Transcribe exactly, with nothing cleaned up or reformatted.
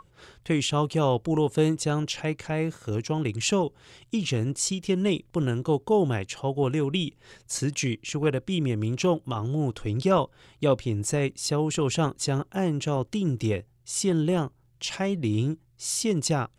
退烧药布洛芬将拆开盒装零售，一人七天内不能够购买超过六粒。此举是为了避免民众盲目囤药，药品在销售上将按照定点、限量、拆零、限价